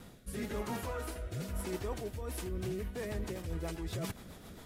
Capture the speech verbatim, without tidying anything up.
Sitokufosi, sitokufosi unipende mwenzangu shaku